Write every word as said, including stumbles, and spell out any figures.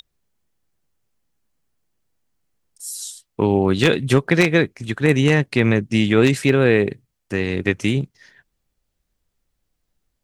O yo, yo, cre- yo creería que me, di- yo difiero de, de, de ti.